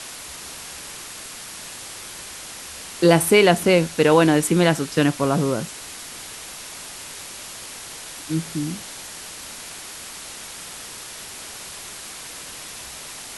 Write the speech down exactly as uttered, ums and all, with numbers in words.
La sé, la sé, pero bueno, decime las opciones por las dudas. Ujú.